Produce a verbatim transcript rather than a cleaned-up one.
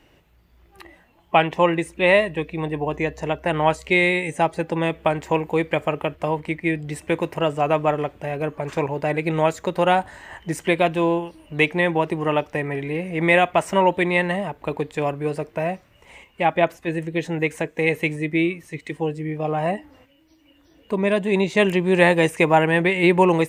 Punch hole display है जो कि मुझे बहुत ही अच्छा लगता है। नॉच के हिसाब से तो मैं पंच होल को ही प्रेफर करता हूँ क्योंकि डिस्प्ले को थोड़ा ज़्यादा बड़ा लगता है अगर पंच होल होता है, लेकिन नॉच को थोड़ा डिस्प्ले का जो देखने में बहुत ही बुरा लगता है मेरे लिए। ये मेरा पर्सनल ओपिनियन है, आपका कुछ और भी हो सकता है। यहाँ पे आप स्पेसिफिकेशन देख सकते हैं, six G B sixty four G B वाला है। तो मेरा जो इनिशियल रिव्यू रहेगा इसके बारे में मैं यही बोलूँगा,